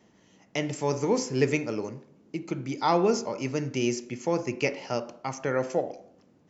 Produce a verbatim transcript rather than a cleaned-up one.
and for those living alone it could be hours or even days before they get help after a fall